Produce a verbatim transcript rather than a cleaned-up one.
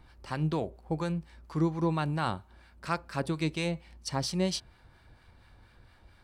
단독 혹은 그룹으로 만나 각 가족에게 자신의